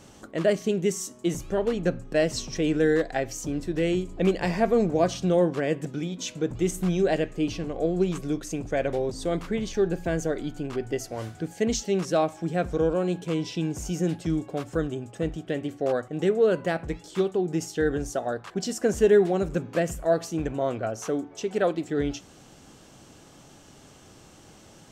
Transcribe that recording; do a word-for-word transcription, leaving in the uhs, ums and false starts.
And I think this is probably the best trailer I've seen today. I mean, I haven't watched nor read Bleach, but this new adaptation always looks incredible, so I'm pretty sure the fans are eating with this one. To finish things off, we have Rurouni Kenshin Season two confirmed in twenty twenty-four, and they will adapt the Kyoto Disturbance arc, which is considered one of the best arcs in the manga, so check it out if you're interested.